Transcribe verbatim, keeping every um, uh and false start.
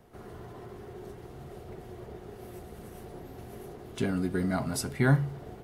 Generally very mountainous up here.